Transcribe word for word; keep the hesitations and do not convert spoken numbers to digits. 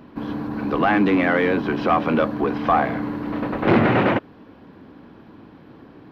The landing areas are softened up with fire.